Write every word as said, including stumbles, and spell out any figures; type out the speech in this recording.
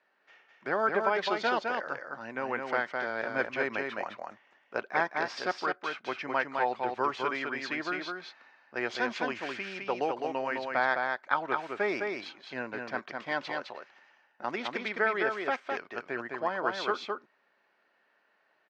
There are, there devices, are devices out, out there. there. I know, I know in, fact, in fact, uh, M F J, M F J makes, makes one, that act as separate, what you might call diversity, diversity receivers. receivers. They essentially, essentially feed, feed the local, the local noise back, back out of phase, phase in an, in an attempt, attempt to cancel, cancel it. it. Now, these, now, can, these be can be very effective, effective but they, but require, they require a certain